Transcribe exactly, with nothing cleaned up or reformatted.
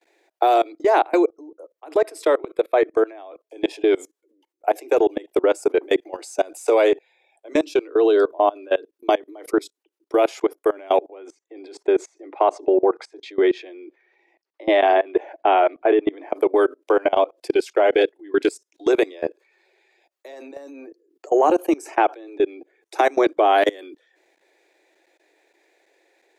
Um, yeah, I w- I'd like to start with the Fight Burnout initiative. I think that'll make the rest of it make more sense. So I, I mentioned earlier on that my, my first brush with burnout was in just this impossible work situation. And um, I didn't even have the word burnout to describe it. We were just living it. And then a lot of things happened and time went by and